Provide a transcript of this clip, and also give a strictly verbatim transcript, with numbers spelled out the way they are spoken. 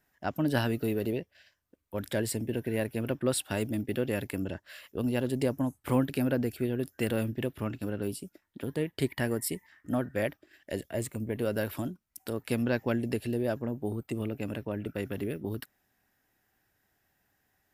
ଆପଣ ଯାହା ବି କହିପାରିବେ अड़तालीस MP rear camera plus five MP rear camera और यार जब आप फ्रंट कैमरा देखिए जो तेरह एमपी फ्रंट कैमरा रही जो ठीक ठाक अच्छी not bad as as compare to other phone. तो कैमरा क्वालिटी देखले भी आप बहुत ही भल कैमरा क्वालिटी पाइपर बहुत